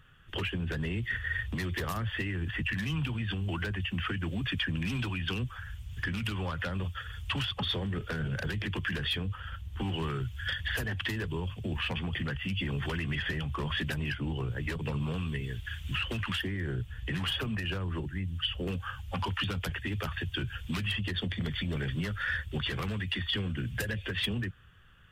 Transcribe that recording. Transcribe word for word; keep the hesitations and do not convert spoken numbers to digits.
prochaines années. Néoterra, c'est, c'est une ligne d'horizon. Au-delà d'être une feuille de route, c'est une ligne d'horizon que nous devons atteindre tous ensemble euh, avec les populations pour euh, s'adapter d'abord au changement climatique. Et on voit les méfaits encore ces derniers jours euh, ailleurs dans le monde, mais euh, nous serons touchés, euh, et nous le sommes déjà aujourd'hui, nous serons encore plus impactés par cette modification climatique dans l'avenir. Donc il y a vraiment des questions de, d'adaptation, des